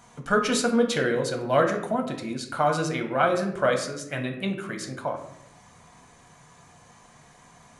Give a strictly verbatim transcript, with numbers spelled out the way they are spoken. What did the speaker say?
The purchase of materials in larger quantities causes a rise in prices and an increase in cost.